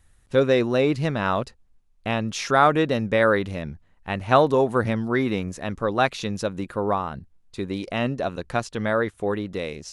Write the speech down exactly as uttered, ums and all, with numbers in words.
So they laid him out, and shrouded and buried him, and held over him readings and perlections of the Quran, to the end of the customary forty days.